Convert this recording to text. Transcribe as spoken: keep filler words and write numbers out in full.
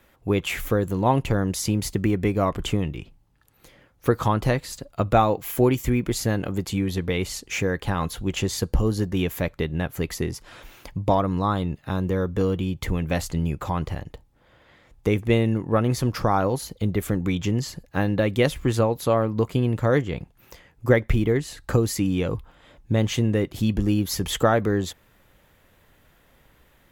which for the long term seems to be a big opportunity. For context, about forty-three percent of its user base share accounts, which has supposedly affected Netflix's bottom line and their ability to invest in new content. They've been running some trials in different regions, and I guess results are looking encouraging. Greg Peters, co-C E O, mentioned that he believes subscribers